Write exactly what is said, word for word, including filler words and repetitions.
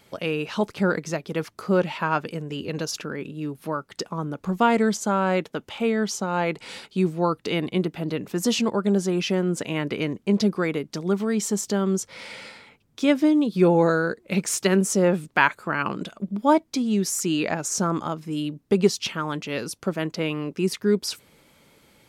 a healthcare executive could have in the industry. You've worked on the provider side, the payer side. You've worked in independent physician organizations and in integrated delivery systems. Given your extensive background, what do you see as some of the biggest challenges preventing these groups?